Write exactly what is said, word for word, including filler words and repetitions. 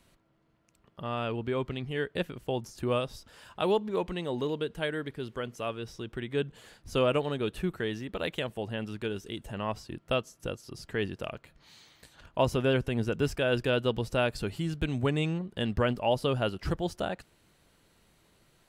I uh, will be opening here if it folds to us. I will be opening a little bit tighter because Brent's obviously pretty good, so I don't want to go too crazy, but I can't fold hands as good as eight ten offsuit. That's, that's just crazy talk. Also, the other thing is that this guy's got a double stack, so he's been winning, and Brent also has a triple stack.